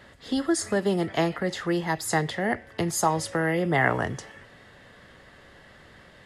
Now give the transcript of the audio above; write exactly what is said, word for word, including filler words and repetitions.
He was living in Anchorage Rehab Center in Salisbury, Maryland.